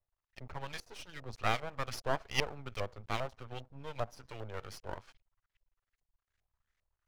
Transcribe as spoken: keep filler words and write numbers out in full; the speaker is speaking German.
Im kommunistischen Jugoslawien war das Dorf eher unbedeutend, damals bewohnten nur Mazedonier das Dorf.